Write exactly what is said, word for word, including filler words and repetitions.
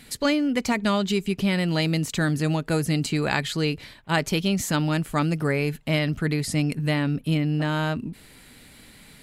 Explain the technology, if you can, in layman's terms, and what goes into actually uh, taking someone from the grave and producing them in uh,